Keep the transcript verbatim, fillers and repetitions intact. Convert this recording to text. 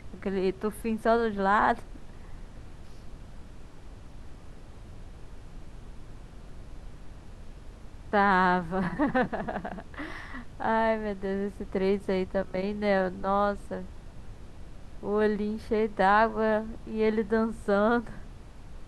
Aquele tufinho só dos lados. Tava. Ai, meu Deus, esse três aí também, né? Nossa, o olhinho cheio d'água e ele dançando.